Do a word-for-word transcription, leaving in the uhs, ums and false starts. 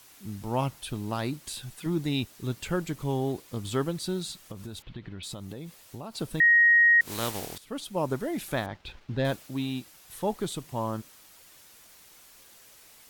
brought to light through the liturgical observances of this particular Sunday. Lots of things levels. First of all, the very fact that we focus upon